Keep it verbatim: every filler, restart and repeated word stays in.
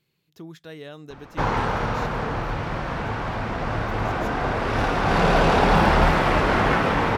Torsdag igen, det betyder